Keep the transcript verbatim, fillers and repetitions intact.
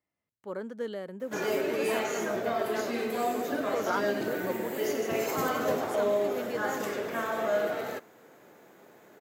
பிறந்ததுல இருந்து